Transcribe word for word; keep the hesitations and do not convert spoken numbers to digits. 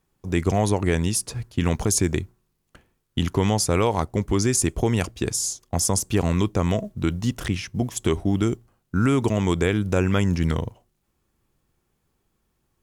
des grands organistes qui l'ont précédé. Il commence alors à composer ses premières pièces, en s'inspirant notamment de Dietrich Buxtehude, le grand modèle d'Allemagne du Nord.